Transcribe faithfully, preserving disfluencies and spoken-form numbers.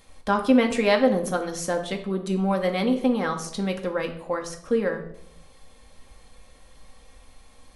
Documentary evidence on this subject would do more than anything else to make the right course clear.